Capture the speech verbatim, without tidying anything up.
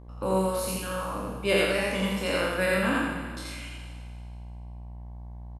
o si no pierdes tienes que devolver una.